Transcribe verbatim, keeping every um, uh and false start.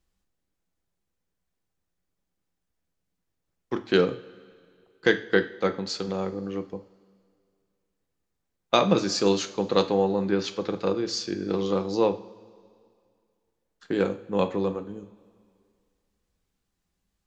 Porquê? O que é, que o que é que está a acontecer na água no Japão? Ah, mas e se eles contratam holandeses para tratar disso? E eles já resolvem. Yeah, não há problema nenhum.